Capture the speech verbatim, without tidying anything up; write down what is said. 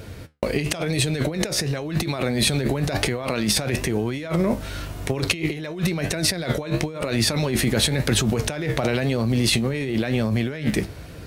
Esta rendición de cuentas es la última rendición de cuentas que va a realizar este gobierno, porque es la última instancia en la cual puede realizar modificaciones presupuestales para el año dos mil diecinueve y el año dos mil veinte.